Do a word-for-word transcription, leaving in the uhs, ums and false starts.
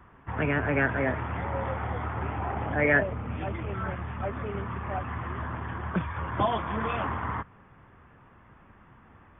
I got, I got, I got. I got. I came in, I came into practice. Oh, you're in.